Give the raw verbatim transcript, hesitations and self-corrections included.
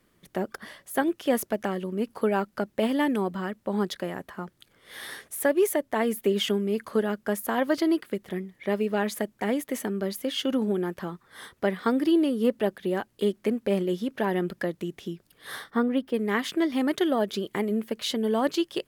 तक संघ के अस्पतालों में खुराक का पहला नौभार पहुंच गया था। सभी सत्ताईस देशों में खुराक का सार्वजनिक वितरण रविवार सत्ताईस दिसंबर से शुरू होना था, पर हंगरी ने यह प्रक्रिया एक दिन पहले ही प्रारंभ कर दी थी। हंगरी के नेशनल हेमेटोलॉजी एंड इन्फेक्शनोलॉजी के